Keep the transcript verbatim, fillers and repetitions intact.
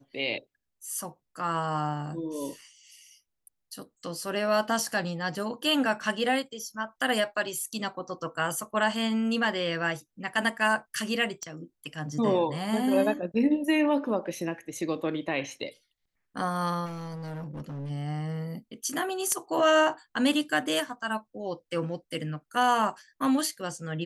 て。そっか。そう。ちょっとそれは確かにな、条件が限られてしまったら、やっぱり好きなこととか、そこら辺にまではなかなか限られちゃうって感じだよそう。だからなんね。か全然ワクワクしなくて仕事に対して。ああ、なるほどね。えちなみにそこはアメリカで働こうって思ってるのか、まあ、もしくはそのリ